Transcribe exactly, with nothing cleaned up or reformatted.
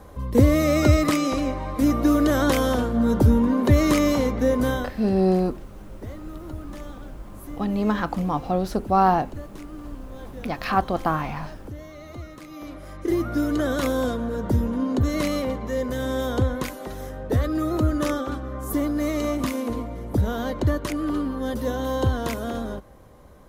คือวันนี้มาหาคุณหมอเพราะรู้สึกว่าอยากฆ่าตัวตายค่ะ